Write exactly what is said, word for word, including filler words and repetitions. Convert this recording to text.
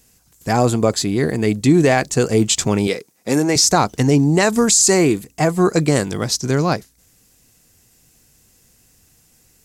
a thousand bucks a year, and they do that till age twenty-eight. And then they stop, and they never save ever again the rest of their life.